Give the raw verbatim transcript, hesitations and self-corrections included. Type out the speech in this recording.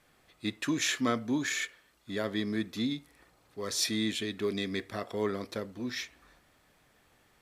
Il touche ma bouche, Yahvé me dit, voici j'ai donné mes paroles en ta bouche.